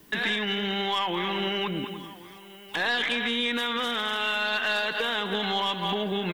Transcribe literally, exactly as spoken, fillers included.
وعيون آخذين ما آتاهم ربهم